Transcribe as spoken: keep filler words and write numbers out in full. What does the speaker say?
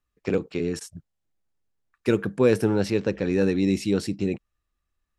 creo que es, creo que puedes tener una cierta calidad de vida y sí o sí tiene